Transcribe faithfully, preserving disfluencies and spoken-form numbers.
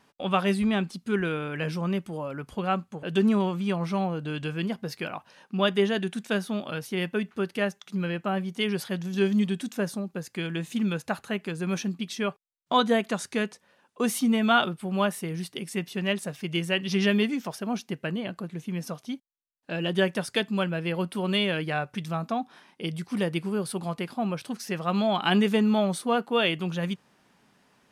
On va résumer un petit peu le, la journée pour euh, le programme, pour donner envie aux gens de, de venir, parce que alors moi déjà de toute façon, euh, s'il n'y avait pas eu de podcast, qui ne m'avait pas invité, je serais devenu de toute façon, parce que le film Star Trek The Motion Picture en Director's Cut au cinéma, pour moi c'est juste exceptionnel, ça fait des années, j'ai jamais vu, forcément j'étais pas né hein, quand le film est sorti. Euh, la Director's Cut, moi elle m'avait retourné euh, il y a plus de vingt ans, et du coup de la découvrir sur grand écran, moi je trouve que c'est vraiment un événement en soi, quoi, et donc j'invite